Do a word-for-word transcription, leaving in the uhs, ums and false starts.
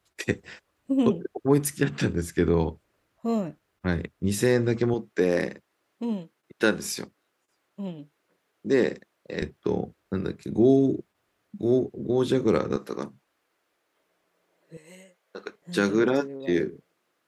で、とってうん。も思いつきだったんですけど、はい。はい、にせんえんだけ持ってうん。行ったんですよ。うん。で、えっと、なんだっけ、ゴー、ゴー、ゴージャグラーだったかな。えなんか、ー、なんだろう、ジャグラーそれは。っていう、